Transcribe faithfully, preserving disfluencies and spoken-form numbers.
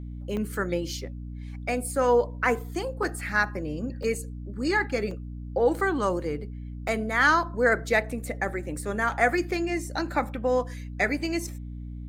information. And so I think what's happening is we are getting overloaded, and now we're objecting to everything. So now everything is uncomfortable. Everything is